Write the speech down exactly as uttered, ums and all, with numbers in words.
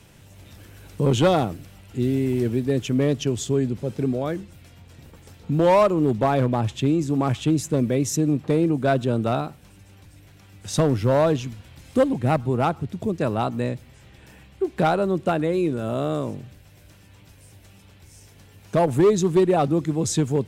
Ô, já, e evidentemente eu sou do patrimônio, moro no bairro Martins, o Martins também, você não tem lugar de andar, São Jorge, todo lugar, buraco, tudo quanto é lado, né? O cara não tá nem aí, não. Talvez o vereador que você votou